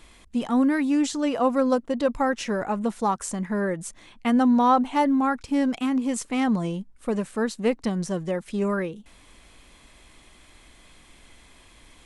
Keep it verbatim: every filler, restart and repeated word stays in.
The owner usually overlooked the departure of the flocks and herds, and the mob had marked him and his family for the first victims of their fury.